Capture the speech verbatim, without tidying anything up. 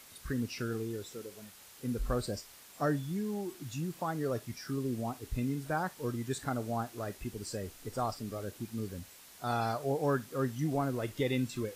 prematurely or sort of when it's in the process. Are you, do you find you're like, you truly want opinions back, or do you just kind of want like people to say, it's awesome, brother, keep moving? Uh, or, or, or you want to like get into it